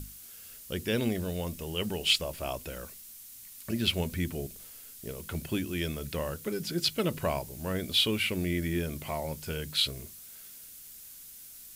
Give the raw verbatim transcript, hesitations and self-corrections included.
Like, they don't even want the liberal stuff out there. They just want people, you know, completely in the dark. But it's it's been a problem, right? The social media and politics and